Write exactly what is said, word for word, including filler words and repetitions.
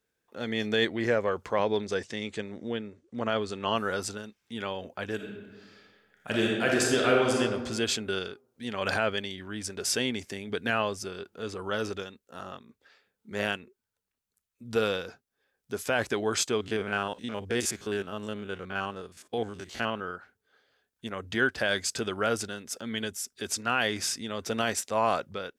I mean, they we have our problems, I think, and when when I was a non-resident, you know, I didn't I didn't I just I wasn't in a position to, you know, to have any reason to say anything, but now as a as a resident, um, man, the the fact that we're still giving out, you know, basically an unlimited amount of over-the-counter, you know, deer tags to the residents. I mean, it's it's nice, you know, it's a nice thought, but